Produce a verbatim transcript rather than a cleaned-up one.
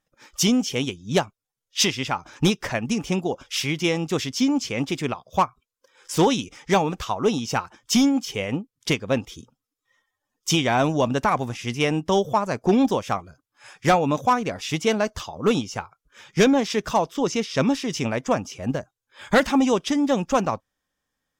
金钱也一样。事实上，你肯定听过时间就是金钱这句老话，所以让我们讨论一下金钱这个问题。既然我们的大部分时间都花在工作上了，让我们花一点时间来讨论一下，人们是靠做些什么事情来赚钱的，而他们又真正赚到